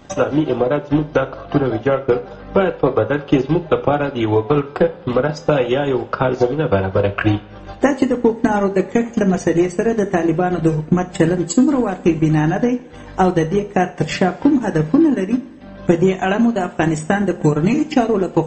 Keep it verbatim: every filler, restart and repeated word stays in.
اسلامي امارت زموږ دا کښتونه ویجاړ کړ، باید په بدل کې زموږ لپاره د یوه بل کښت مرسته یا یو کار زمینه برابره کړي. دا چې د کوکنارو د کښت له مسلې سره د طالبانو د حکومت چلند څومره واقع بینانه دی او د دې کار تر شا کوم هدفونه لري، په دې اړه مو د افغانستان د کورنیو چارو له